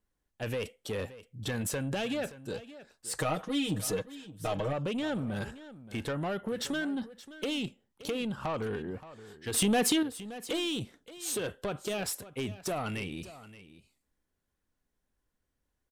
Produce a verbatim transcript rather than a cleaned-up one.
avec Jensen Daggett, Scott Reeves, Barbara Bingham, Peter Mark Richmond et Kane Hodder. Je suis Mathieu et ce podcast est donné.